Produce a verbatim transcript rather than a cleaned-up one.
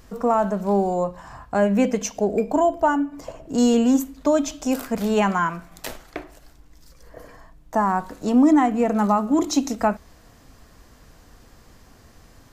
Выкладываю веточку укропа и листочки хрена. Так, и мы, наверное, в огурчике как